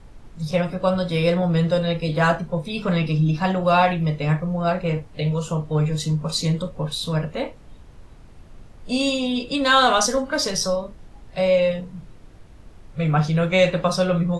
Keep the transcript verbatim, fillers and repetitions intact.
Dijeron que cuando llegue el momento en el que ya tipo fijo, en el que elija el lugar y me tenga que mudar, que tengo su apoyo cien por ciento por suerte. Y, y nada, va a ser un proceso. Eh, me imagino que te pasó lo mismo